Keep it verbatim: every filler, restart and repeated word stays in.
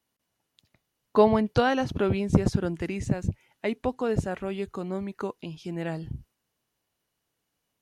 Como en todas las provincias fronterizas, hay poco desarrollo económico en general.